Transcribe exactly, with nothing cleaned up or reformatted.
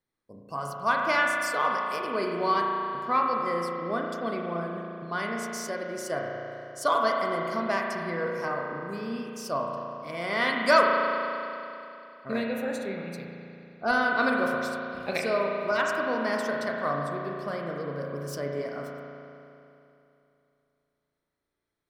Well, pause the podcast, solve it any way you want. The problem is one twenty-one minus seventy-seven. Solve it and then come back to hear how we solved it. And go! You right. want to go first or you want me to? Um, I'm going to go first. Okay. So, last couple of Master at Tech problems, we've been playing a little bit with this idea of